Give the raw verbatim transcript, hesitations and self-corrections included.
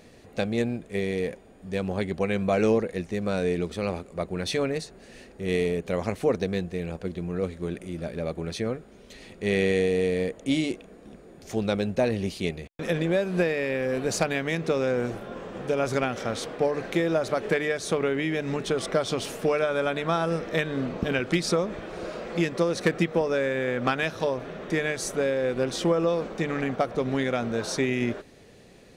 También eh, digamos, hay que poner en valor el tema de lo que son las vacunaciones, eh, trabajar fuertemente en el aspecto inmunológico y la, y la vacunación, eh, y fundamental es la higiene. El nivel de, de saneamiento de, de las granjas, porque las bacterias sobreviven en muchos casos fuera del animal, en, en el piso, y entonces qué tipo de manejo tienes de, del suelo tiene un impacto muy grande. Si